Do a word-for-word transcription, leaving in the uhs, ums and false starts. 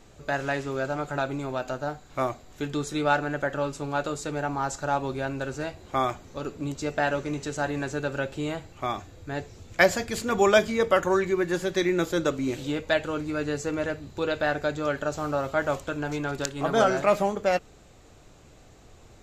Paralyse हो गया था, मैं खड़ा भी नहीं हो पाता था। हाँ। फिर दूसरी बार मैंने पेट्रोल सूंघा तो उससे मेरा मांस खराब हो गया अंदर से। हाँ। और नीचे पैरों के नीचे सारी नसें दब रखी हैं। हाँ। मैं ऐसा किसने बोला कि ये पेट्रोल की वजह से तेरी नसें दबी हैं? ये पेट्रोल की वजह से मेरे पूरे पैर का जो अल्ट्रासाउंड हो रखा, डॉक्टर नवीन अवजा जी ने बोला। अल्ट्रासाउंड पैर